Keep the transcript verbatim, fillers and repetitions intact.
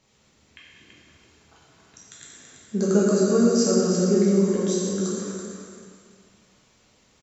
да как избавиться от назойливых родственников